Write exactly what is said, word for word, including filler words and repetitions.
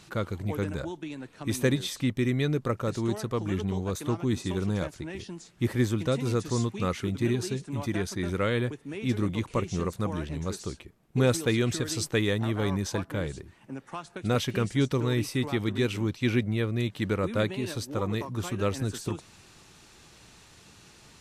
как никогда. Исторические перемены прокатываются по Ближнему Востоку и Северной Африке. Их результаты затронут наши интересы, интересы Израиля и других партнеров на Ближнем Востоке. Мы остаемся в состоянии войны с Аль-Каидой. Наши компьютерные сети выдерживают ежедневные кибератаки со стороны государственных структур.